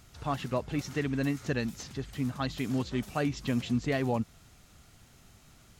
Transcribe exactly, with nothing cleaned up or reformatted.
Partially blocked. Police are dealing with an incident just between High Street and Waterloo Place Junction, C A one.